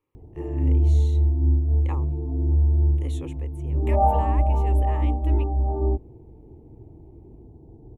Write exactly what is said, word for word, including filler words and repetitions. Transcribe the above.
äh, ist, ja, das ist schon speziell. Ich glaube, Pflege ist ja das eine.